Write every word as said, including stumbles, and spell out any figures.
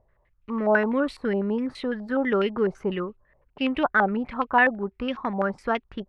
মই মোৰ ছুইমিং ছ্যুটযোৰ লৈ গৈছিলো কিন্তু আমি থকাৰ গোটেই সময়ছোৱাত ঠিক